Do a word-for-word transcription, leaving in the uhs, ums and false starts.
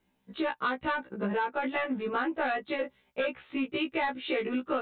च्या आठांक घरा कडल्यान विमानतळाचेर एक सिटी कॅब शेड्यूल कर.